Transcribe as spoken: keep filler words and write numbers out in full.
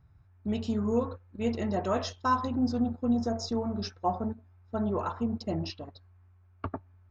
Mickey Rourke wird in der deutschsprachigen Synchronisation gesprochen von Joachim Tennstedt.